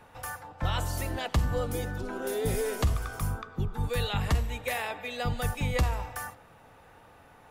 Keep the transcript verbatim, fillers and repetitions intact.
Lasing natuwa miture kudu vela handi gäbila magiya